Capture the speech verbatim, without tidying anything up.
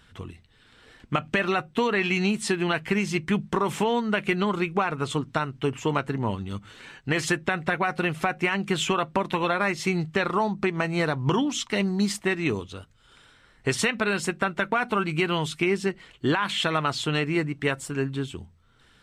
ma per l'attore è l'inizio di una crisi più profonda che non riguarda soltanto il suo matrimonio. Nel settantaquattro, infatti, anche il suo rapporto con la Rai si interrompe in maniera brusca e misteriosa. E sempre nel settantaquattro Alighiero Noschese lascia la massoneria di Piazza del Gesù.